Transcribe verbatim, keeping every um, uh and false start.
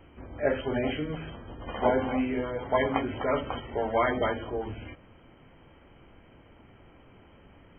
explanations widely, uh, widely discussed for why bicycles